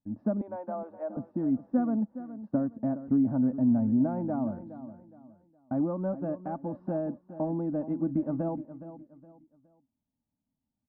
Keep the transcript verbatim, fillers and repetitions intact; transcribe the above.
and seventy-nine dollars, and the Series seven starts at three hundred ninety-nine dollars. I will note that Apple said only that it would be available